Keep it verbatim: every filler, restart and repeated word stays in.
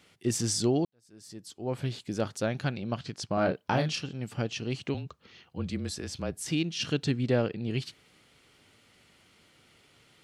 ist es so, dass es jetzt oberflächlich gesagt sein kann, ihr macht jetzt mal einen Schritt in die falsche Richtung und ihr müsst erst mal zehn Schritte wieder in die richtige